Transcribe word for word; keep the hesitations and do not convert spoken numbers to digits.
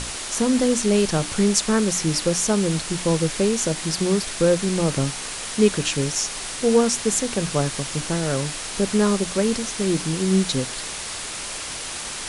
Some days later Prince Ramesses was summoned before the face of his most worthy mother, Nikotris, who was the second wife of the pharaoh, but now the greatest lady in Egypt.